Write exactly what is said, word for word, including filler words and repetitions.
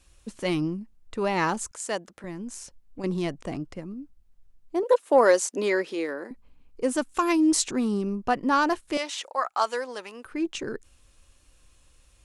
thing to ask," said the prince, when he had thanked him. "In the forest near here is a fine stream, but not a fish or other living creature.